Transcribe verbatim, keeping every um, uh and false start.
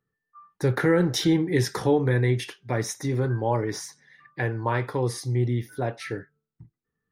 The current team is co-managed by Stephen Morris and Michael Smitty Fletcher.